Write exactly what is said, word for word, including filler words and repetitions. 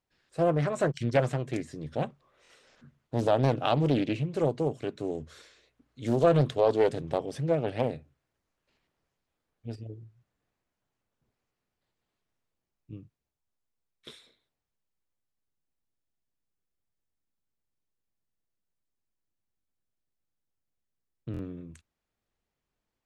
사람이 항상 긴장 상태에 있으니까. 그래서 나는 아무리 일이 힘들어도 그래도 육아는 도와줘야 된다고 생각을 해. 그래서, 음, 음,